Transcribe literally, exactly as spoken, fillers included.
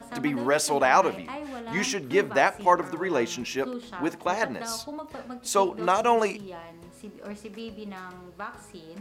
to be wrestled out of you. You should give that part of the relationship with gladness. So not only